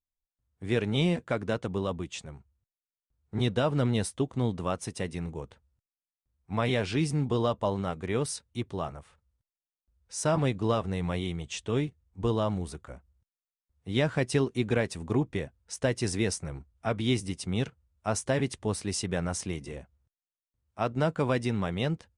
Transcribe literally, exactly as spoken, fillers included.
Вернее, когда-то был обычным. Недавно мне стукнул двадцать один год. Моя жизнь была полна грез и планов. Самой главной моей мечтой была музыка. Я хотел играть в группе, стать известным, объездить мир, оставить после себя наследие. Однако в один момент